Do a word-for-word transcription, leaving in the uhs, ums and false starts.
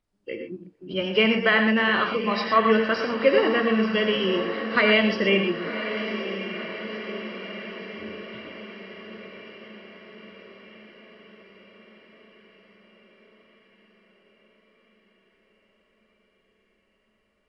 يعني جانب بقى ان انا اخرج مع صحابي واتفسح وكده، ده بالنسبه لي حياه مثاليه جدا.